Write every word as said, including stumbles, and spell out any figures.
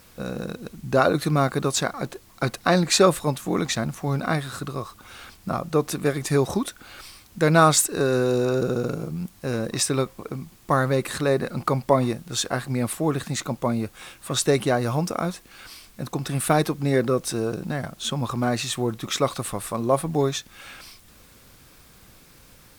uh, duidelijk te maken dat zij uit, uiteindelijk zelf verantwoordelijk zijn voor hun eigen gedrag. Nou, dat werkt heel goed. Daarnaast uh, uh, is er een paar weken geleden een campagne, dat is eigenlijk meer een voorlichtingscampagne, van steek jij je hand uit. En het komt er in feite op neer dat uh, nou ja, sommige meisjes worden natuurlijk slachtoffer van loverboys.